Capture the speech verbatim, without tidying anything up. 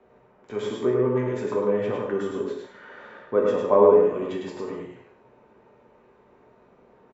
So superhero name is a combination of those words. What is your power and origin story?